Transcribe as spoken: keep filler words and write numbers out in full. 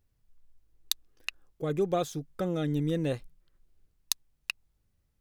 Kwa jo ba sukang nyemyene.